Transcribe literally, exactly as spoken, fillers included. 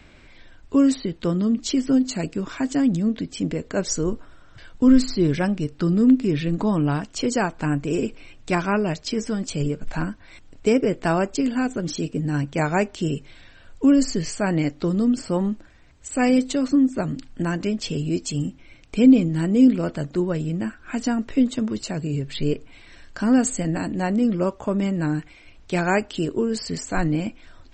Ursu donum chizon chagyu hajang yungdu chimbe kapsu Ursu rangi donum ki ringong la cheja tangde gyaga la chizon chayibata debe dawa jiglazam shiki na gyaga ki Ursu sane donum som saye choksun zam nanden chayu jing teni naning lo da duwa ina hajang pyonchombu chagyu yubshi Kangla sena naning lo komen na gyaga ki Ursu sane